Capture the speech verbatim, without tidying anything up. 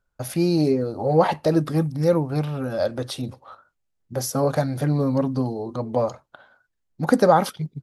في هو واحد تالت غير دينيرو وغير الباتشينو، بس هو كان فيلم برضه جبار. ممكن تبقى عارف.